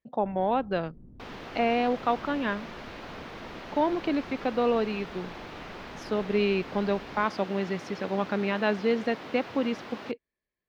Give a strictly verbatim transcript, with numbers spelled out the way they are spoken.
Incomoda é o calcanhar. Como que ele fica dolorido sobre quando eu faço algum exercício, alguma caminhada, às vezes é até por isso, porque